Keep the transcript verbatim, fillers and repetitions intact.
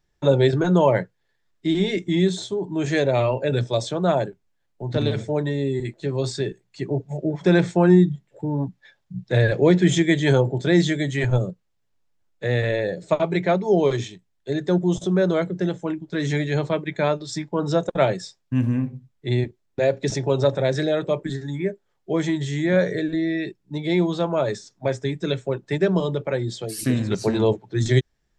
cada vez menor. E isso, no geral, é deflacionário. Um Uhum. telefone que você. Que, um, um telefone com é, oito gigas de RAM, com três gigas de RAM, é, fabricado hoje, ele tem um custo menor que o telefone com três gigas de RAM fabricado cinco anos atrás. Uhum. E, né, porque cinco anos atrás ele era top de linha, hoje em dia ele ninguém usa mais. Mas tem telefone, tem demanda para isso ainda, de Sim, telefone sim. novo com três gigas.